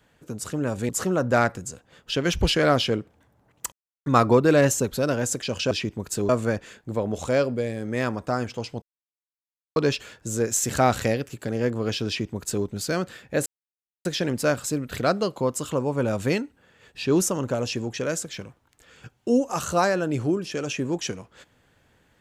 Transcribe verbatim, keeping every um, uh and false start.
אתם צריכים להבין, צריכים לדעת את זה. עכשיו, יש פה שאלה של מה גודל העסק, בסדר? עסק שעכשיו שהתמקצעו וכבר מוכר ב-מאה, מאתיים, שלוש מאות חודש, זה שיחה אחרת, כי כנראה כבר יש איזושהי התמקצעות מסוימת. עסק שנמצא יחסית בתחילת דרכו, צריך לבוא ולהבין שהוא סמנכ"ל השיווק של העסק שלו. הוא אחראי על הניהול של השיווק שלו.